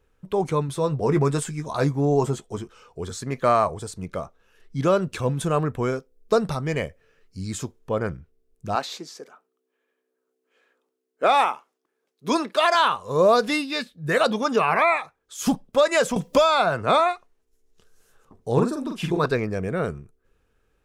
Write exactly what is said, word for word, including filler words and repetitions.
또 겸손, 머리 먼저 숙이고 아이고 오셨, 오셨, 오셨습니까? 오셨습니까? 이런 겸손함을 보였던 반면에 이숙번은 나 실세다. 야! 눈 까라! 어디 이게 내가 누군지 알아? 숙번이야 숙번! 어? 어느 정도 기고만장했냐면은